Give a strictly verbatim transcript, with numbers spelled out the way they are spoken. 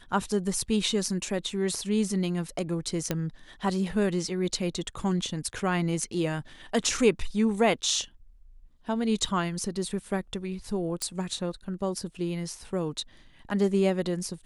after the specious and treacherous reasoning of egotism, had he heard his irritated conscience cry in his ear, "A trip, you wretch!" How many times had his refractory thoughts rattled convulsively in his throat, under the evidence of